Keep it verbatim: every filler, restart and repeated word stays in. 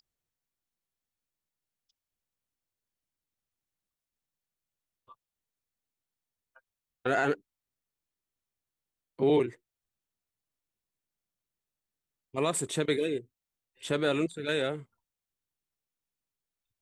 انا انا قول. خلاص تشابي جاي. تشابي الونسو جاي اه.